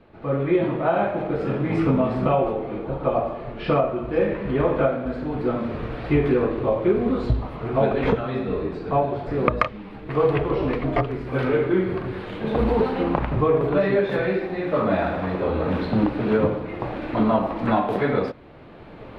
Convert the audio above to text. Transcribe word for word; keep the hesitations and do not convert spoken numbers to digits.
Par vienu ēku, kas ir bīstamā stāvoklī. Tā kā šādu te jautājumu mēs lūdzam iekļaut papildus. Bet viņš nav izdalīts. Augsts cilvēks. Varbūt tošnieki mums arī spēlē. Varbūt tā jūs jau informējāt. Man nav, nav ko piebilst.